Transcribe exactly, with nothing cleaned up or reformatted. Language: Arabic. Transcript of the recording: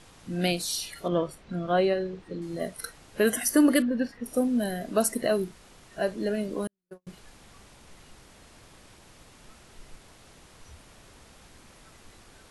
ماشي خلاص نغير في ال كده. تحسهم بجد دول تحسهم باسكت قوي قبل ما يبقوا